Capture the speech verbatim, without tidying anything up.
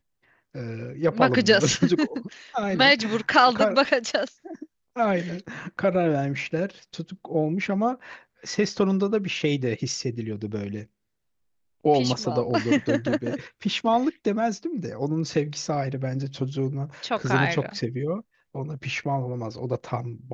Ee, Yapalım bunu. Bakacağız. Çocuk aynen. Mecbur kaldık, Ka- bakacağız. aynen. Karar vermişler. Çocuk olmuş ama ses tonunda da bir şey de hissediliyordu böyle. Olmasa da Pişman. olurdu gibi. Pişmanlık demezdim de. Onun sevgisi ayrı bence çocuğuna. Çok Kızını çok ayrı. seviyor. Ona pişman olamaz. O da tam